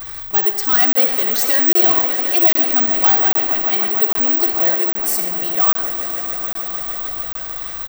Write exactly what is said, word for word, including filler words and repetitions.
By the time they finished their meal, it had become twilight, and the Queen declared it would soon be dawn.